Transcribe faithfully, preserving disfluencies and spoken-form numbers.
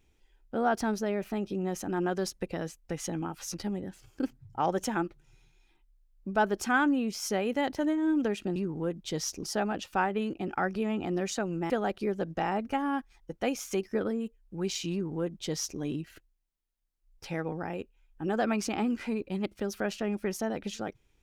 But a lot of times they are thinking this, and I know this because they sit in my office and tell me this all the time. By the time you say that to them, there's been you would just so much fighting and arguing, and they're so mad, feel like you're the bad guy, that they secretly wish you would just leave. Terrible, right? I know that makes you angry, and it feels frustrating for you to say that because you're like,